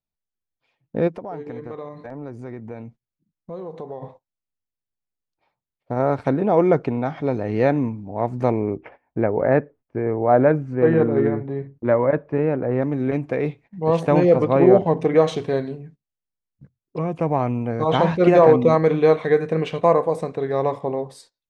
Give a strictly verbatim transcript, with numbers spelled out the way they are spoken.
إيه طبعا كانت وبلعب. أيام لذيذة جدا. أيوة طبعا. فخليني أقول لك إن أحلى الأيام وأفضل الأوقات وألذ هي ال- الأيام دي. الأوقات هي الأيام اللي أنت إيه عارف عشتها إن هي وأنت بتروح صغير. وما بترجعش تاني. اه طبعا تعال عشان أحكي ترجع لك عن وتعمل اللي هي الحاجات دي تاني مش هتعرف أصلا ترجع لها خلاص.